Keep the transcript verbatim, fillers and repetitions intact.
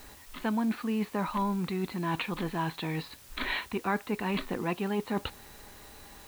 Someone flees their home due to natural disasters. The Arctic ice that regulates our planet